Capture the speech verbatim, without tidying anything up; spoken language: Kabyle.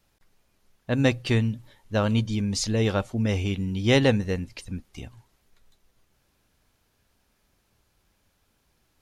Am wakken daɣen i d-yemmeslay ɣef umahil n yal amdan deg tmetti.